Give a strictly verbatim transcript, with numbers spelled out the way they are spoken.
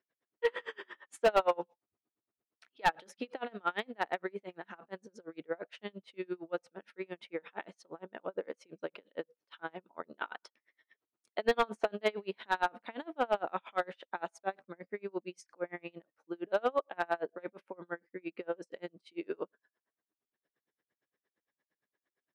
So, yeah, just keep that in mind, that everything that happens is a redirection to what's meant for you and to your highest alignment, whether it seems like it, it's time or not. And then on Sunday, we have kind of a, a harsh aspect. Mercury will be squaring Pluto uh, right before Mercury goes into